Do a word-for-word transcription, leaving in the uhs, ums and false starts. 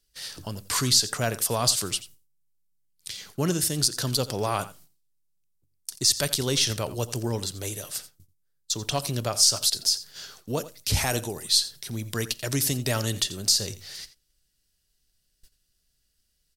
on the pre-Socratic philosophers. One of the things that comes up a lot is speculation about what the world is made of. So we're talking about substance. What categories can we break everything down into and say,